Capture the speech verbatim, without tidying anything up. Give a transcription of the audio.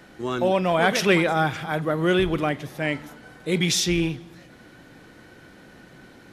One. Oh, no, actually, uh, I really would like to thank A B C,